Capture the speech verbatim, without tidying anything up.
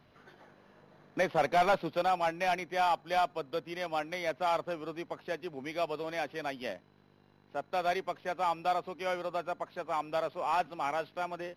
नाही, सरकारला सूचना मांडणे आणि त्या आपल्या पद्धतीने मांडणे याचा अर्थ विरोधी पक्षाची भूमिका बदलणे असे नाही आहे. सत्ताधारी पक्षाचा आमदार असो किंवा विरोधाच्या पक्षाचा आमदार असो, आज महाराष्ट्रामध्ये